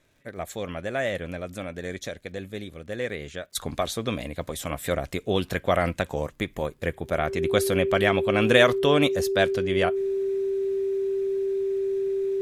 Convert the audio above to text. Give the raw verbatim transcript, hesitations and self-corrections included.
la forma dell'aereo nella zona delle ricerche del velivolo dell'Eresia, scomparso domenica. Poi sono affiorati oltre quaranta corpi poi recuperati. Di questo ne parliamo con Andrea Artoni, esperto di via